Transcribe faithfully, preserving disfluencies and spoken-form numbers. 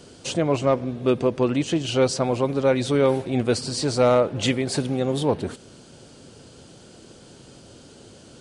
Można by podliczyć, że samorządy realizują inwestycje za dziewięćset milionów złotych.